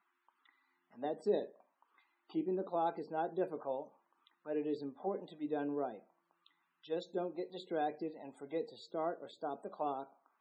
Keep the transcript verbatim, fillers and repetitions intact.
And that's it. Keeping the clock is not difficult, but it is important to be done right. Just don't get distracted and forget to start or stop the clock